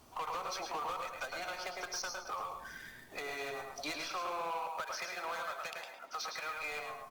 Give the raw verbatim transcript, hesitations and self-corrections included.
cordón o sin cordón, está lleno de gente del centro, eh, y eso pareciera que no es una pandemia. Entonces creo que